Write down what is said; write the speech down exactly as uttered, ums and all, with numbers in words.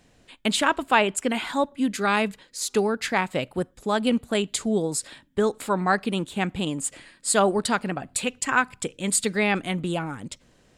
And Shopify, it's going to help you drive store traffic with plug-and-play tools built for marketing campaigns. So we're talking about TikTok to Instagram and beyond.